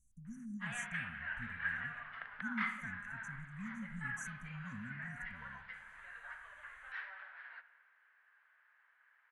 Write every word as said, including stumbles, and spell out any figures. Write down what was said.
When you were asleep, Peter Rabbit, didn't you think that you had really heard something new in Northbound?